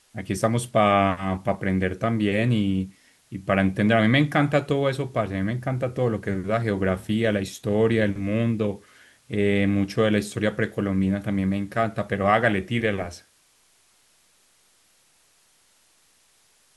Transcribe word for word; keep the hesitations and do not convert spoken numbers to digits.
Aquí estamos para aprender también y, y para entender. A mí me encanta todo eso, parce. A mí me encanta todo lo que es la geografía, la historia, el mundo. Eh, mucho de la historia precolombina también me encanta, pero hágale, tírelas.